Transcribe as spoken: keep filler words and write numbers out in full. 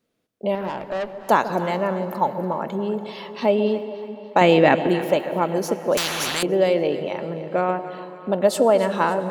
เนี่ยค่ะ ก็จากคำแนะนำของคุณหมอที่ให้ไปแบบ รีเฟล็กต์ ความรู้สึกตัว เอง เรื่อย ๆ อะไรอย่างเงี้ย มันก็ มันก็ช่วยนะคะ